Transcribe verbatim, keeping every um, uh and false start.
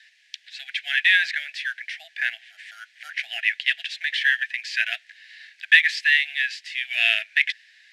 So what you want to do is go into your control panel for, for virtual audio cable. Just make sure everything's set up. The biggest thing is to uh, make